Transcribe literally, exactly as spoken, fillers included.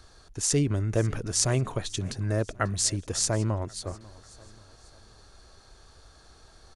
The seaman then put the same question to Neb and received the same answer.